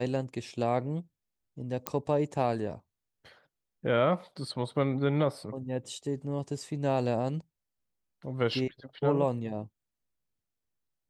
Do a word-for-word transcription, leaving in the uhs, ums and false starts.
Mailand geschlagen in der Coppa Italia. Ja, das muss man drin lassen. Und jetzt steht nur noch das Finale an Und wer gegen spielt im Finale? Bologna.